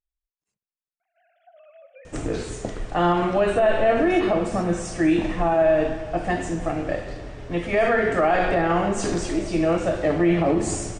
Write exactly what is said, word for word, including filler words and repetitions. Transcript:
Um, was that every house on the street had a fence in front of it. And if you ever drive down certain streets, you notice that every house